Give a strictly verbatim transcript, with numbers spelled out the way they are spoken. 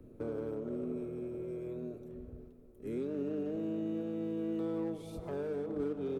آمين. إن أصحاب